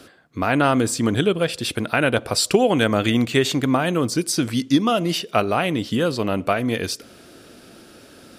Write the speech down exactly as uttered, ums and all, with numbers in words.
Mein Name ist Simon Hillebrecht, ich bin einer der Pastoren der Marienkirchengemeinde und sitze wie immer nicht alleine hier, sondern bei mir ist